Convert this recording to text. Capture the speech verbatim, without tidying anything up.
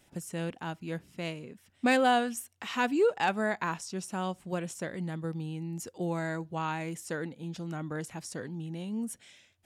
episode of Your Fave. My loves, have you ever asked yourself what a certain number means or why certain angel numbers have certain meanings?